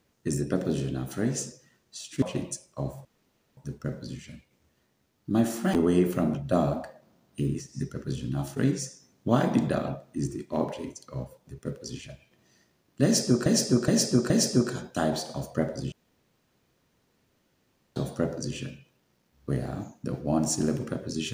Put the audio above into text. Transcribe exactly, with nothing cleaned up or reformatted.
is the prepositional phrase, straight of the preposition. My friend away from the dog is the prepositional phrase, while the dog is the object of the preposition. Let's look, let's look, let's look, let's look at types of preposition. Of preposition. We have the one syllable preposition.